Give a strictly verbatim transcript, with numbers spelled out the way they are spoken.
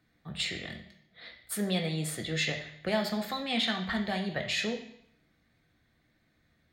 取人。字面的意思就是不要从封面上判断一本书。